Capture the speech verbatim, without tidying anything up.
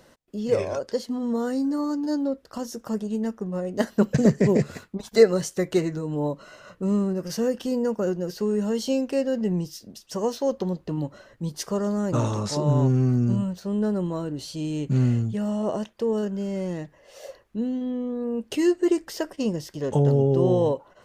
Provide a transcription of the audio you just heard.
いやー、映画。私もマイナーなの、数限りなくマイナーなものを見てましたけれども、うん、なんか最近なんかねそういう配信系ので見つ探そうと思っても見つからないのとああ、そ、うーか、うん。ん、そんなのもあるし、うん。いやー、あとはね、うーん、キューブリック作品が好きだったのおー。と、